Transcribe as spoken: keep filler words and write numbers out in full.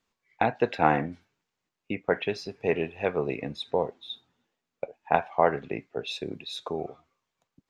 At the time, he participated heavily in sports, but half-heartedly pursued school.